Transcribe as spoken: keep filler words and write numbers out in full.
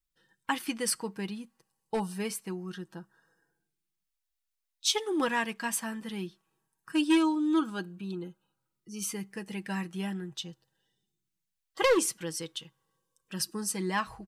ar fi descoperit o veste urâtă. Ce număr are casa Andrei? Că eu nu-l văd bine, zise către gardian încet. Treisprezece, răspunse leahul